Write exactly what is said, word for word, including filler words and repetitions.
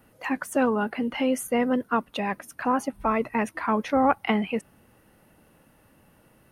Taxover contains seven objects classified as cultural and historical.